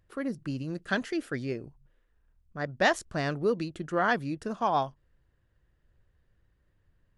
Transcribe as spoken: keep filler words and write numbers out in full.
for it is beating the country for you. My best plan will be to drive you to the hall.